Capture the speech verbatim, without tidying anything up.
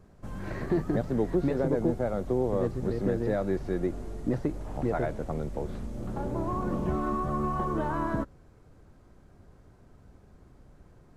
Merci beaucoup, Sylvain, d'être venu faire un tour euh, au cimetière des C D. Merci. On s'arrête à prendre une pause.